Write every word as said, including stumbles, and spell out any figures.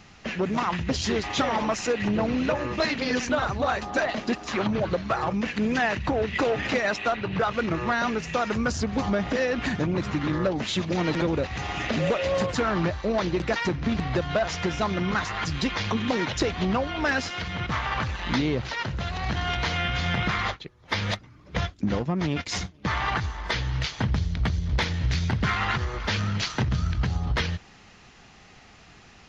With my vicious charm, I said, no, no, baby, it's not like that. It's your more about making that cold, cold cash. Started driving around and started messing with my head. And next thing you know, she wanna go to, but to turn it on, you got to be the best. Cause I'm the master G, I'm gonna take no mess. Yeah. Nova Mix.